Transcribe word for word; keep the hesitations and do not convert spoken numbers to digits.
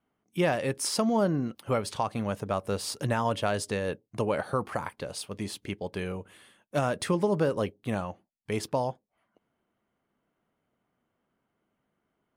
Yeah, it's someone who I was talking with about this analogized it, the way her practice, what these people do, uh, to a little bit like, you know, baseball.